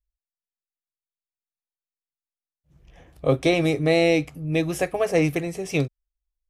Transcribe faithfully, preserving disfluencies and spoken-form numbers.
Ok, me, me, me gusta como esa diferenciación